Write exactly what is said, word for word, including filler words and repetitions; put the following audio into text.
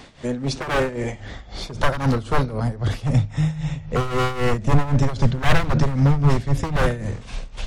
El míster eh, se está ganando el sueldo, eh, porque eh, tiene veintidós titulares, lo tiene muy muy difícil. Eh,